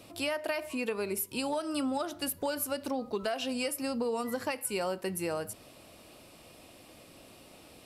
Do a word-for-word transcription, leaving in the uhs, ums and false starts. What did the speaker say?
атрофировались, и он не может использовать руку, даже если бы он захотел это делать.